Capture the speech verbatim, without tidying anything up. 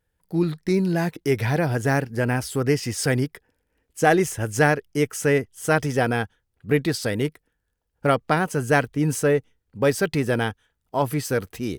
कुल तिन लाख एघार हजारजना स्वदेशी सैनिक, चालिस हजार एक सय साट्ठीजना ब्रिटिस सैनिक र पाँच हजार तिन सय बैसट्ठीजना अफिसर थिए।